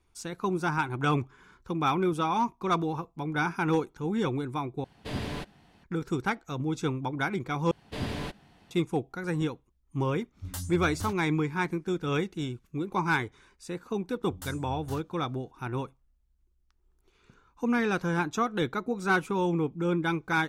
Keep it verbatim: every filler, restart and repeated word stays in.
sẽ không gia hạn hợp đồng. Thông báo nêu rõ câu lạc bộ bóng đá Hà Nội thấu hiểu nguyện vọng của được thử thách ở môi trường bóng đá đỉnh cao hơn, chinh phục các danh hiệu mới. Vì vậy sau ngày mười hai tháng tư tới thì Nguyễn Quang Hải sẽ không tiếp tục gắn bó với câu lạc bộ Hà Nội. Hôm nay là thời hạn chót để các quốc gia châu Âu nộp đơn đăng cai